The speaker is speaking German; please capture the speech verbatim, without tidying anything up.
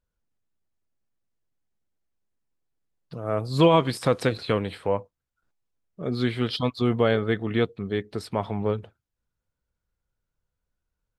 Ja, so habe ich es tatsächlich auch nicht vor. Also ich will schon so über einen regulierten Weg das machen wollen.